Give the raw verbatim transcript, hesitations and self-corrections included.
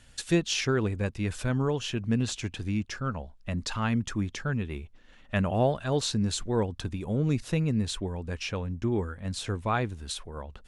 fits surely that the ephemeral should minister to the eternal, and time to eternity, and all else in this world to the only thing in this world that shall endure and survive this world,